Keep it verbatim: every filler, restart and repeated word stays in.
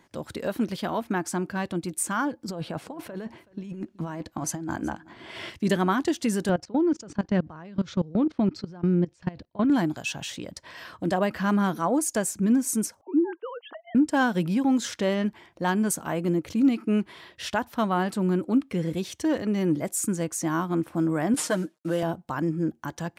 Doch die öffentliche Aufmerksamkeit und die Zahl solcher Vorfälle liegen weit auseinander. Wie dramatisch die Situation ist, das hat der Bayerische Rundfunk zusammen mit Zeit Online recherchiert. Und dabei kam heraus, dass mindestens Ämter, Regierungsstellen, landeseigene Kliniken, Stadtverwaltungen und Gerichte in den letzten sechs Jahren von Ransomware-Banden attackiert